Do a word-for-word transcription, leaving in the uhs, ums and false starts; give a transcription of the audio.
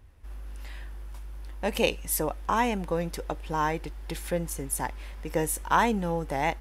Okay, so I am going to apply the difference inside because I know that